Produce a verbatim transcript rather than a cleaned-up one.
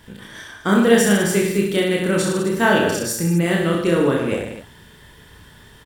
Άντρας ανασύρθηκε νεκρός από τη θάλασσα στη Νέα Νότια Ουαλία.